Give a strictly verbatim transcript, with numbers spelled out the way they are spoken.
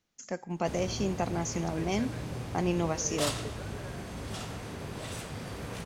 que competeixi internacionalment en innovació.